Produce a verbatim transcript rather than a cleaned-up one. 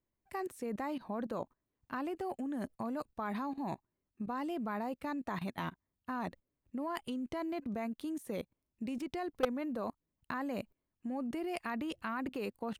ᱠᱟᱱ ᱥᱮᱫᱟᱭ ᱦᱚᱲ ᱫᱚ ᱟᱞᱮ ᱫᱚ ᱩᱱᱟᱹᱜ ᱚᱞᱚᱜ ᱯᱟᱲᱦᱟᱣ ᱦᱚᱸ ᱵᱟᱞᱮ ᱵᱟᱲᱟᱭ ᱠᱟᱱ ᱛᱟᱦᱮᱸᱫᱼᱟ ᱟᱨ ᱱᱚᱣᱟ ᱤᱱᱴᱟᱨᱱᱮᱴ ᱵᱮᱝᱠᱤᱝ ᱥᱮ ᱰᱤᱡᱤᱴᱟᱞ ᱯᱮᱢᱮᱱᱴ ᱫᱚ ᱟᱞᱮ ᱢᱚᱫᱽᱫᱷᱮᱨᱮ ᱟᱹᱰᱤ ᱟᱸᱴ ᱜᱮ ᱠᱚᱥᱴᱚ